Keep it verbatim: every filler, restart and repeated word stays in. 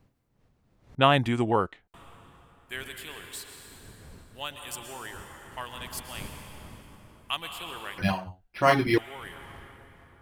Nine do the work. They're the killers. One is a warrior, Harlan explained. I'm a killer right now, trying to be a warrior.